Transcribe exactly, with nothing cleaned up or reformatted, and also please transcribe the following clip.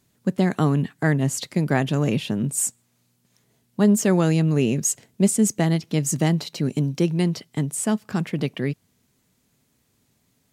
with their own earnest congratulations. When Sir William leaves, Missus Bennet gives vent to indignant and self-contradictory